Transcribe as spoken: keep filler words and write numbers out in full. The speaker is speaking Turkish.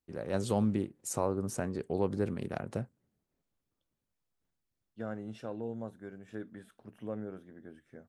İler- Yani zombi salgını sence olabilir mi ileride? Yani inşallah olmaz, görünüşe biz kurtulamıyoruz gibi gözüküyor.